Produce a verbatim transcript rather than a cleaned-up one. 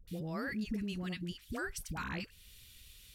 Or you can be one of the first five